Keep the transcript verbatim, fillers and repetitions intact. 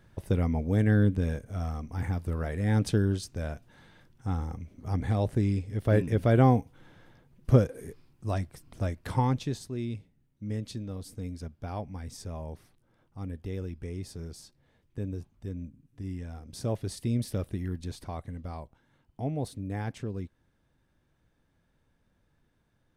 that I'm a winner, that um, I have the right answers, that um, I'm healthy. If I mm. if I don't put like like consciously mention those things about myself on a daily basis, then the then the um, self-esteem stuff that you were just talking about almost naturally